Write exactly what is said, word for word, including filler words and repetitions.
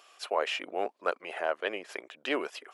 That's why she won't let me have anything to do with you.